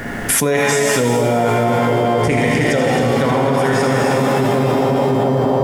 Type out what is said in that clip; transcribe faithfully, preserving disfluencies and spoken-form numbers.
flicks, so uh, taking the kids out to McDonald's or something.